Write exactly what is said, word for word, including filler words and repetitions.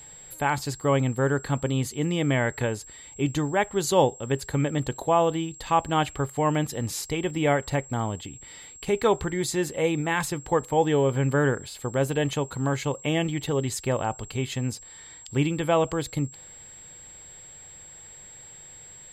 fastest growing inverter companies in the Americas, a direct result of its commitment to quality, top-notch performance, and state-of-the-art technology. Kaco produces a massive portfolio of inverters for residential, commercial, and utility-scale applications. Leading developers can